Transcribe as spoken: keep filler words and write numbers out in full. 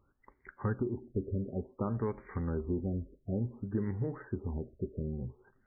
Heute ist bekannt als Standort von Neuseelands einzigem Hochsicherheitsgefängnis.